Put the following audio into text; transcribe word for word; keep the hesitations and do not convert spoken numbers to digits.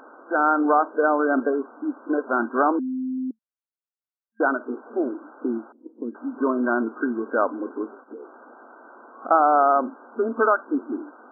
John Rothbell on bass, Keith Smith on drums, Jonathan King, who was joined on the previous album, which was um, same production team.